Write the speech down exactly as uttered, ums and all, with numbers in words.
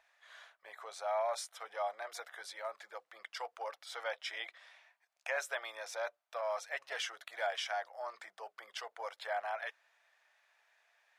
Méghozzá azt, hogy a Nemzetközi Antidoping Csoport Szövetség kezdeményezett az Egyesült Királyság antidoping csoportjánál egy